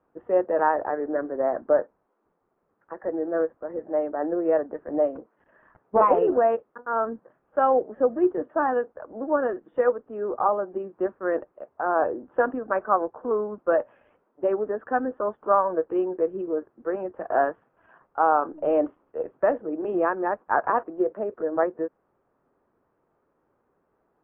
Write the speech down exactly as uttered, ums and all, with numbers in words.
who said that, I, I remember that, but I couldn't remember his name. But I knew he had a different name. Right. But anyway, um, so so we just try to, we want to share with you all of these different, uh, some people might call them clues, but they were just coming so strong, the things that he was bringing to us, um, and especially me. I mean, I, I have to get paper and write this